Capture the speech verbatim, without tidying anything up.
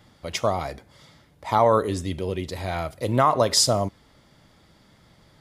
a tribe. Power is the ability to have, and not like some